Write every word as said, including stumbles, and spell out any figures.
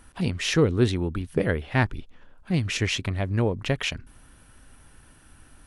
I am sure Lizzie will be very happy. I am sure she can have no objection."